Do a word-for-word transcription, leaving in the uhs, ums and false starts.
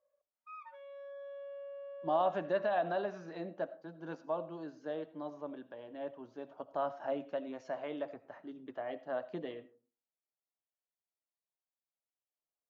ما هو في الداتا اناليسز انت بتدرس برضو ازاي تنظم البيانات وازاي تحطها في هيكل يسهل لك التحليل بتاعتها كده يعني.